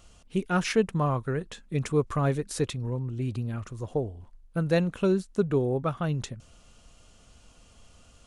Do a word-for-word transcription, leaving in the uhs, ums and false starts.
He ushered Margaret into a private sitting room leading out of the hall, and then closed the door behind him.